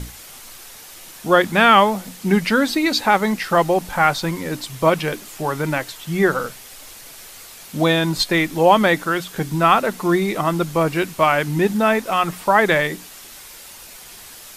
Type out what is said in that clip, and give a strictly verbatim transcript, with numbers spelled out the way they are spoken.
Right now, New Jersey is having trouble passing its budget for the next year. When state lawmakers could not agree on the budget by midnight on Friday,